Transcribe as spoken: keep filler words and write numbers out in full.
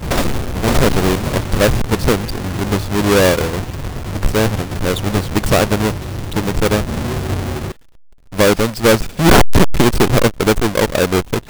runterdrehen auf dreißig Prozent in Windows Media äh, Mixer, das heißt Windows Mixer einfach nur, et cetera. Weil sonst war es viel, viel zu laut, und das ist auch ein Effekt.